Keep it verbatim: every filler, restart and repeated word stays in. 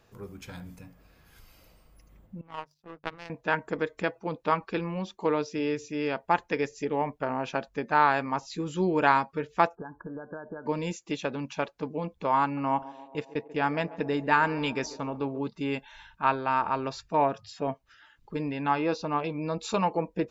producente. No, assolutamente, anche perché appunto anche il muscolo si, si- a parte che si rompe a una certa età, eh, ma si usura. Per Infatti anche gli atleti agonistici ad un certo punto hanno effettivamente dei danni che sono dovuti alla- allo sforzo. Quindi no, io sono, non sono competitiva